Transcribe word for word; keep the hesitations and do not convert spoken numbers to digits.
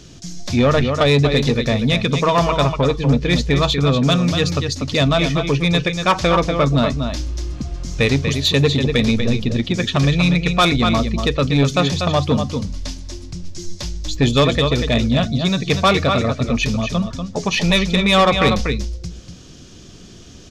Η ώρα έχει πάει έντεκα και δεκαεννιά και το πρόγραμμα καταχωρεί τις μετρήσεις στη βάση δεδομένων για στατιστική ανάλυση όπως γίνεται κάθε ώρα που περνάει. Περίπου στις έντεκα και πενήντα η κεντρική δεξαμενή είναι και πάλι γεμάτη και τα αντιλιοστάσια σταματούν. Στις δώδεκα και δεκαεννιά γίνεται και πάλι καταγραφή των σημάτων, όπως συνέβη και μία ώρα πριν.